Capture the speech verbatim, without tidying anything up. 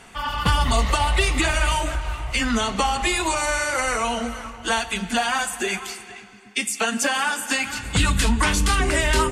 I'm a Barbie girl in the Barbie world. Life in plastic, it's fantastic. You can brush my hair.